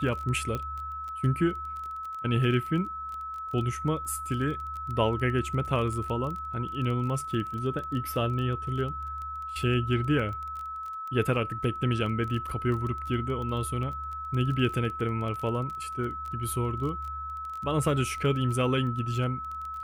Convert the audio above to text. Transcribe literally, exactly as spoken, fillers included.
yapmışlar. Çünkü hani herifin konuşma stili, dalga geçme tarzı falan hani inanılmaz keyifli. Zaten ilk sahneyi hatırlıyorum. Şeye girdi ya. Yeter artık beklemeyeceğim be deyip kapıya vurup girdi. Ondan sonra ne gibi yeteneklerim var falan işte gibi sordu. Bana sadece şu kağıdı imzalayın gideceğim